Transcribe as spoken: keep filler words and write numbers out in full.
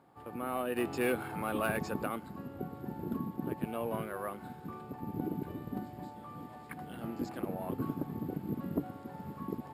At mile eighty-two, my legs are done. I can no longer run. I'm just gonna walk.